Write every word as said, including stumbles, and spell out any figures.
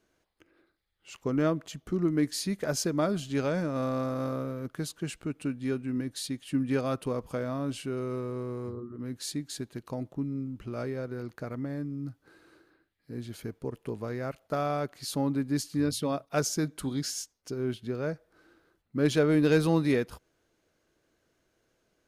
Je connais un petit peu le Mexique, assez mal, je dirais. Euh, qu'est-ce que je peux te dire du Mexique? Tu me diras toi après, hein. Je- Le Mexique, c'était Cancun, Playa del Carmen, et j'ai fait Porto Vallarta, qui sont des destinations a- assez touristes, euh, je dirais. Mais j'avais une raison d'y être.